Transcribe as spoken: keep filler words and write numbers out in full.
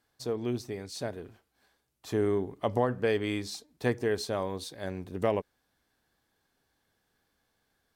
So lose the incentive to abort babies, take their cells, and develop